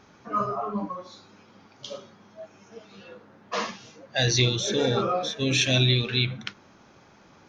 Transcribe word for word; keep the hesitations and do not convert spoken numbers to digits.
As you sow, so shall you reap.